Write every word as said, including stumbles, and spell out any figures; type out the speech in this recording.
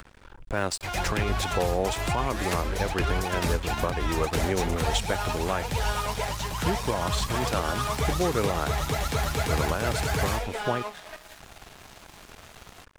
past trades balls, far beyond everything and everybody you ever knew in your respectable life. You cross, in time, the borderline, where the last drop of white